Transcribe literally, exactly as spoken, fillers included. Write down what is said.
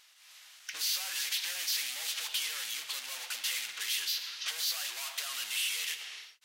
This site is experiencing multiple Keter and Euclid level containment breaches. Full site lockdown initiated.